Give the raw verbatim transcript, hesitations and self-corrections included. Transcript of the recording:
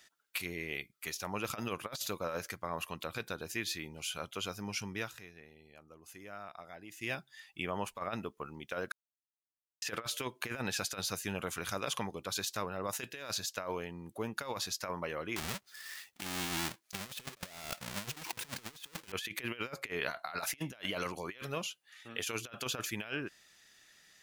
que, que estamos dejando el rastro cada vez que pagamos con tarjeta. Es decir, si nosotros hacemos un viaje de Andalucía a Galicia y vamos pagando por mitad de ese rastro, quedan esas transacciones reflejadas como que tú has estado en Albacete, has estado en Cuenca o has estado en Valladolid, ¿no? Y no sé, no somos conscientes de eso, pero sí que es verdad que a la Hacienda y a los gobiernos mm. esos datos al final